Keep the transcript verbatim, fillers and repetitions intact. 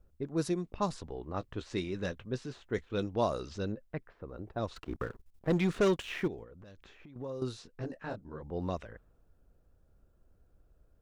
it was impossible not to see that Missus Strickland was an excellent housekeeper, and you felt sure that she was an admirable mother.